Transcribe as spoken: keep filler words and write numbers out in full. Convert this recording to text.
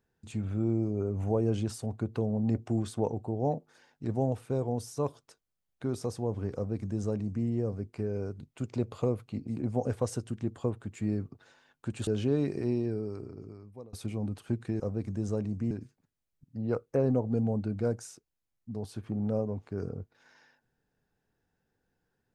Tu veux voyager sans que ton époux soit au courant, ils vont faire en sorte que ça soit vrai, avec des alibis, avec euh, toutes les preuves qui, ils vont effacer toutes les preuves que tu es que tu es âgé et euh, voilà ce genre de truc et avec des alibis. Il y a énormément de gags dans ce film-là, donc euh,